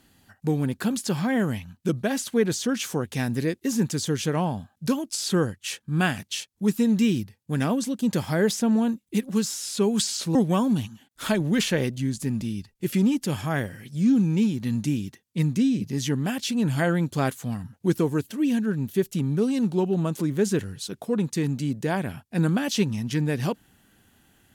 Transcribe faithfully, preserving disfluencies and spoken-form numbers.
But when it comes to hiring, the best way to search for a candidate isn't to search at all. Don't search, match with Indeed. When I was looking to hire someone, it was so overwhelming. I wish I had used Indeed. If you need to hire, you need Indeed. Indeed is your matching and hiring platform with over three hundred fifty million global monthly visitors, according to Indeed data, and a matching engine that helps